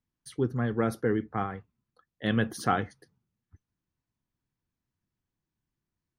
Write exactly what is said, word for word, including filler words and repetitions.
with my Raspberry Pi, Emmet sighed.